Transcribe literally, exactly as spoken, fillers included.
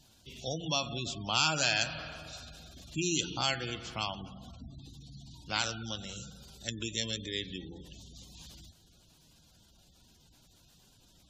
womb of his mother, he heard it from Narad Muni and became a great devotee.